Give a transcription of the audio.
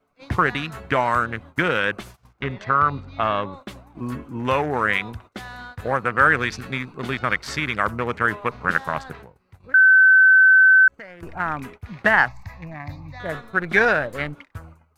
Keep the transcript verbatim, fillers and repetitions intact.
pretty darn good in terms of l- lowering, or at the very least, at least not exceeding our military footprint across the globe. Say um, best, and you said pretty good, and